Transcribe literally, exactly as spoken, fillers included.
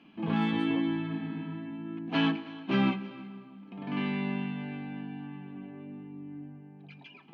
quoi que ce soit.